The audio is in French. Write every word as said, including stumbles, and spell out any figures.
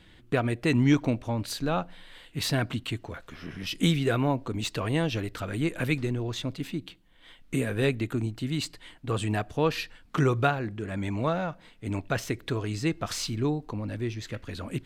permettait de mieux comprendre cela. Et ça impliquait quoi ? Que je, évidemment, comme historien, j'allais travailler avec des neuroscientifiques et avec des cognitivistes, dans une approche globale de la mémoire et non pas sectorisée par silos comme on avait jusqu'à présent. Et